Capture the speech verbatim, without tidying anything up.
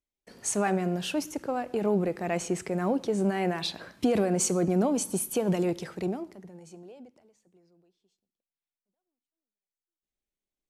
С вами Анна Шустикова и рубрика российской науки «Знай наших». Первые на сегодня новости с тех далеких времен, когда на Земле обитали саблезубые хищники.